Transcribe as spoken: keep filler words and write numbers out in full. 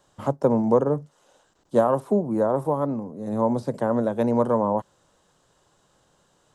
حتى من برّه يعرفوه ويعرفوا عنّه، يعني هو مثلًا كان عامل أغاني مرّة مع واحد